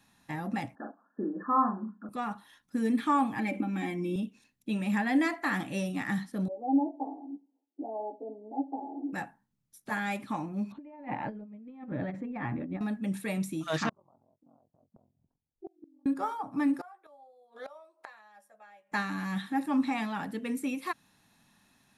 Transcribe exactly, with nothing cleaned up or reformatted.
แล้วแมทกับสีห้องแล้วก็พื้นห้องอะไรประมาณนี้จริงไหมคะแล้วหน้าต่างเองอะอะสมมติว่าหน้าต่างเราเป็นหน้าต่างแบบสไตล์ของเขาเรียกอะไรอลูมิเนียมหรืออะไรสักอย่างเดี๋ยวนี้มันเป็นเฟรมสีเออใช่ขาวประมาณนั้นใช่ใช่ใช่มันก็มันก็ดูโล่งตาสบายตาและกำแพงเราอาจจะเป็นสีเทา